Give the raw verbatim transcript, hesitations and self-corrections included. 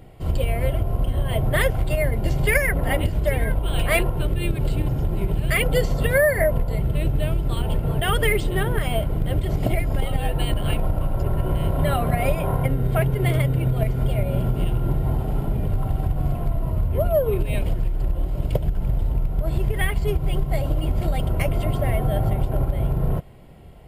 Scared? God, not scared. Disturbed. I'm disturbed. I'm, somebody would choose to do that. I'm disturbed. There's no logical. No, there's not. I'm disturbed by that. Other than I'm fucked in the head. No, right? And fucked in the head people are scary. Yeah. They're completely unpredictable. Well, he could actually think that he needs to like exercise us or something.